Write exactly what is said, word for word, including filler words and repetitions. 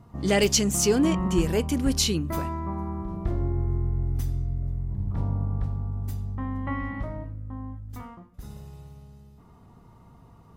La recensione di Rete due cinque.